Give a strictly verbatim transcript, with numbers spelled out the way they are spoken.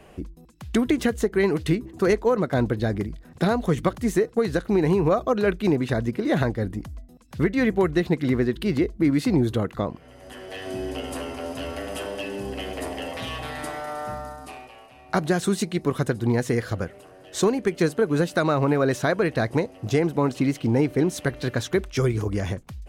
टूटी छत से क्रेन उठी तो एक और मकान पर जा गिरी। तमाम खुशबख्ती से कोई जख्मी नहीं हुआ और लड़की ने भी शादी के लिए हाँ कर दी। वीडियो रिपोर्ट देखने के लिए विजिट कीजिए B B C news dot com. अब जासूसी की पुरखतर दुनिया से एक खबर। सोनी पिक्चर्स पर गुज़श्ता माह होने वाले साइबर अटैक में जेम्स बॉन्ड सीरीज की नई फिल्म स्पेक्टर का स्क्रिप्ट चोरी हो गया है।